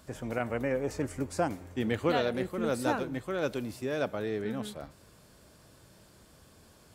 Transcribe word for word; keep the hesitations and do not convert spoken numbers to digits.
Es un gran remedio, es el Fluxan. Sí, mejora, claro, mejora, la, la, mejora la tonicidad de la pared venosa. Uh-huh.